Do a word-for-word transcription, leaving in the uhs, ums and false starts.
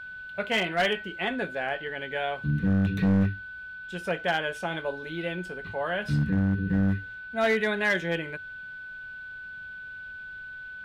Okay, and right at the end of that, you're going to go just like that as kind of a lead into the chorus. And all you're doing there is you're hitting the